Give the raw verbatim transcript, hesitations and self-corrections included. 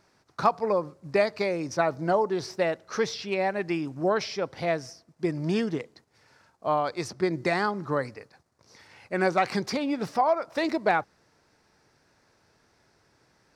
couple of decades, I've noticed that Christianity worship has been muted. Uh, it's been downgraded. And as I continue to thought, think about